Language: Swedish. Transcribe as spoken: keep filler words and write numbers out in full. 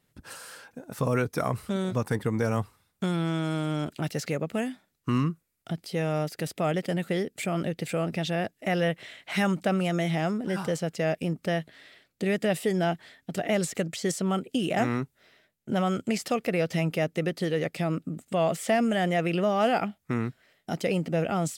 förut. Ja. Mm. Vad tänker du om det då? Mm, att jag ska jobba på det. Mm. Att jag ska spara lite energi från utifrån kanske. Eller hämta med mig hem lite ja. Så att jag inte... Du vet det där fina att vara älskad precis som man är. Mm. När man misstolkar det och tänker att det betyder att jag kan vara sämre än jag vill vara. Mm. Att jag inte behöver ans-